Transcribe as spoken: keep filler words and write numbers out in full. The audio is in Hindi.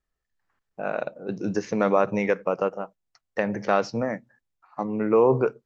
अ, जिससे मैं बात नहीं कर पाता था टेंथ क्लास में। हम लोग